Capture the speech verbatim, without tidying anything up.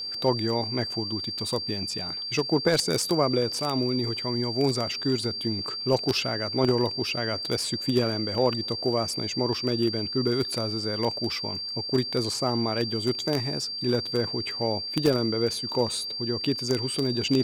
tagja megfordult itt a Szapiencián. És akkor persze ezt tovább lehet számolni, hogyha mi a vonzás körzetünk lakosságát, magyar lakosságát vesszük figyelembe, Hargita, Kovászna és Maros megyében kb. ötszázezer lakos van, akkor itt ez a szám már egy az ötvenhez, illetve hogyha figyelembe vesszük azt, hogy a kétezer-huszonegyes